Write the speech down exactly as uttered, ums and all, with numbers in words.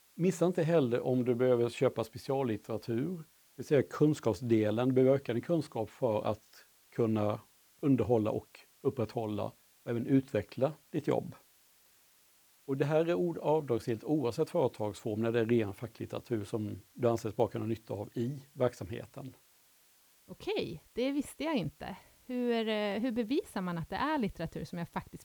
Missa inte heller om du behöver köpa speciallitteratur. Det vill säga kunskapsdelen. Du behöver ökad kunskap för att kunna underhålla och upprätthålla och även utveckla ditt jobb. Och det här är avdragsgillt oavsett företagsform när det är ren facklitteratur som du anses bara kunna nytta av i verksamheten. Okej, det visste jag inte. Hur, hur bevisar man att det är litteratur som jag faktiskt